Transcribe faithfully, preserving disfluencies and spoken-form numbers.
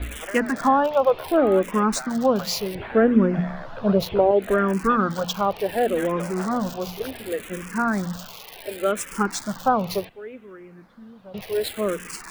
Yet the cawing of a crow across the woods seemed friendly, and a small brown bird which hopped ahead along the road was intimate and kind, and thus touched the fount of bravery in the two venturous hearts.